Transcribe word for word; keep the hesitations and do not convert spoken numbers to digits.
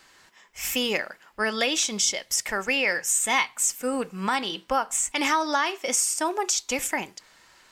Fear, relationships, career, sex, food, money, books, and how life is so much different.